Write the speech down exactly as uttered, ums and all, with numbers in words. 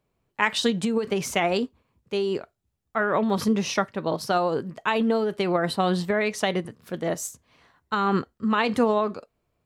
actually do what they say, they are almost indestructible. So I know that they were. So I was very excited for this. Um, my dog